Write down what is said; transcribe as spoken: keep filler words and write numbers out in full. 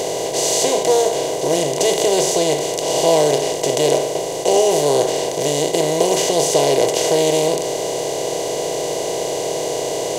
super ridiculously hard to get over the emotional side of trading